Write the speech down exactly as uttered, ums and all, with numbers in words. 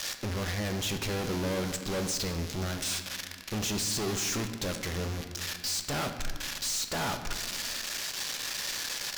In her hand she carried a large blood-stained knife. Then she still shrieked after him, "Stop! Stop!"